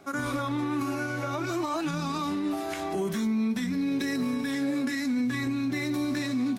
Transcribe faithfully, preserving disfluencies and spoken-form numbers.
O din din din din din din din din